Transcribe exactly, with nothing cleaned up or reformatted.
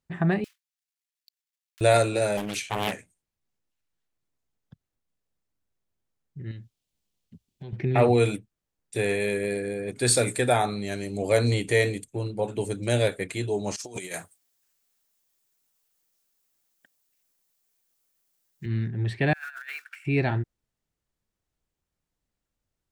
حمائي. لا لا مش حمائي. مم. ممكن مين؟ حاول ت- تسأل كده عن يعني مغني تاني تكون برضو في دماغك أكيد ومشهور يعني. مم. المشكلة بعيد كتير عن.